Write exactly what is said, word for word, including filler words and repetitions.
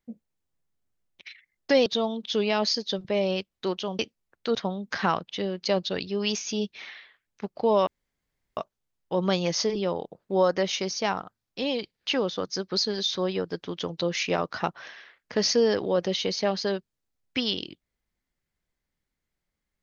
对中主要是准备读中读统考，就叫做 U E C。不过我们也是有我的学校，因为据我所知，不是所有的读中都需要考，可是我的学校是必